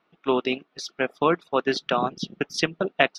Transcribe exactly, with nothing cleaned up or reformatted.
clothing is preferred for this dance with simple accessories.